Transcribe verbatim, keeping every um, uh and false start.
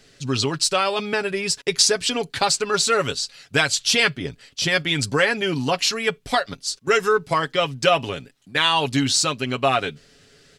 resort-style amenities, exceptional customer service. That's Champion. Champion's brand new luxury apartments. River Park of Dublin. Now do something about it.